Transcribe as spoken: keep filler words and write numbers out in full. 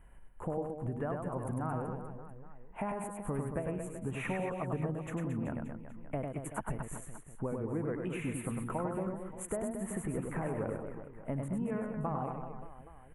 called the Delta of the Nile, has for its base the shore of the Mediterranean. At its apex, where the river issues from the corridor, stands the city of Cairo, and nearby